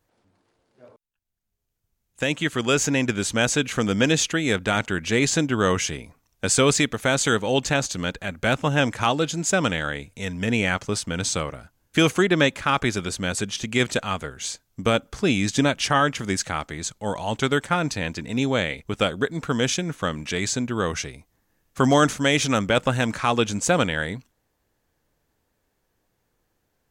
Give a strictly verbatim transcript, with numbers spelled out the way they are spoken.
Thank you for listening to this message from the ministry of Doctor Jason DeRouchie, Associate Professor of Old Testament at Bethlehem College and Seminary in Minneapolis, Minnesota. Feel free to make copies of this message to give to others, but please do not charge for these copies or alter their content in any way without written permission from Jason DeRouchie. For more information on Bethlehem College and Seminary,